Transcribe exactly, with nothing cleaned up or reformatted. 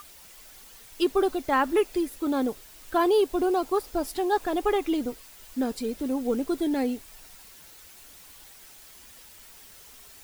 ఇప్పుడు ఒక టాబ్లెట్ తీసుకున్నాను, కానీ ఇప్పుడు నాకు స్పష్టంగా కనపడట్లేదు. నా చేతులు వణుకుతున్నాయి.